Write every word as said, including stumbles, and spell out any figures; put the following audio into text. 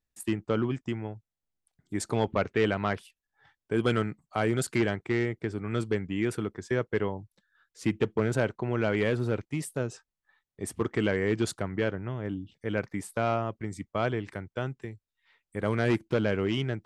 distinto al último y es como parte de la magia. Entonces, bueno, hay unos que dirán que, que son unos vendidos o lo que sea, pero si te pones a ver como la vida de esos artistas, es porque la vida de ellos cambiaron, ¿no? El, el artista principal, el cantante, era un adicto a la heroína,